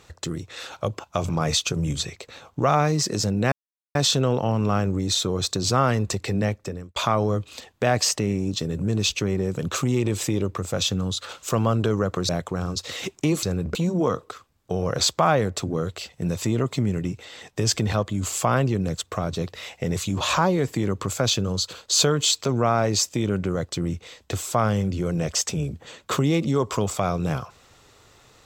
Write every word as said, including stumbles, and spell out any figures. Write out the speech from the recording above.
Of, of Maestro Music. Rise is a na- national online resource designed to connect and empower backstage and administrative and creative theater professionals from underrepresented backgrounds. If you work or aspire to work in the theater community, this can help you find your next project. And if you hire theater professionals, search the Rise Theater Directory to find your next team. Create your profile now.